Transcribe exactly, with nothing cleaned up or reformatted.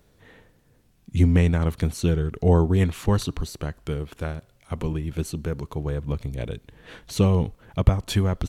you may not have considered, or reinforce a perspective that I believe is a biblical way of looking at it. So about two episodes